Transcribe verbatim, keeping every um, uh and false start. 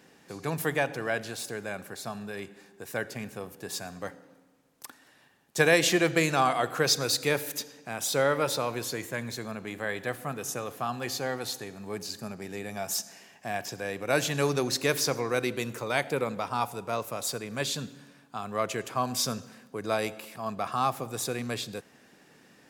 So don't forget to register then for Sunday, the thirteenth of December. Today should have been our, our Christmas gift uh, service. Obviously, things are going to be very different. It's still a family service. Stephen Woods is going to be leading us uh, today. But as you know, those gifts have already been collected on behalf of the Belfast City Mission. And Roger Thompson would like, on behalf of the City Mission, to